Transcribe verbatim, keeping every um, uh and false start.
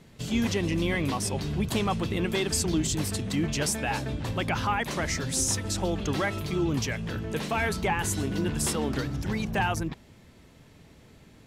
Huge engineering muscle, we came up with innovative solutions to do just that. Like a high-pressure, six-hole direct fuel injector that fires gasoline into the cylinder at three thousand